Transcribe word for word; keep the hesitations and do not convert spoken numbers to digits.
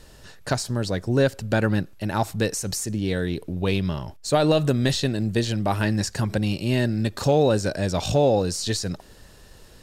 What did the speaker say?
customers like Lyft, Betterment, and Alphabet subsidiary Waymo. So I love the mission and vision behind this company, and Nicole as a, as a whole is just an